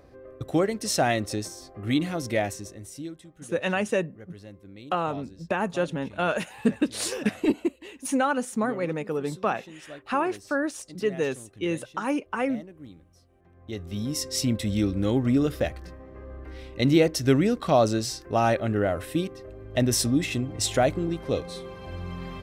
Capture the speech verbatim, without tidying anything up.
According to scientists, greenhouse gases and C O two production and I said, represent the main um, causes bad judgment. Uh, it's not a smart way to make a living, but like how I first did this is I, I... Yet these seem to yield no real effect. And yet the real causes lie under our feet, and the solution is strikingly close.